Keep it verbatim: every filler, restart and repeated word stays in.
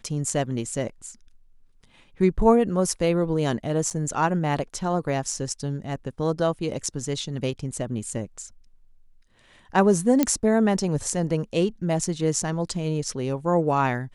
eighteen seventy-six. He reported most favorably on Edison's automatic telegraph system at the Philadelphia Exposition of eighteen seventy-six. I was then experimenting with sending eight messages simultaneously over a wire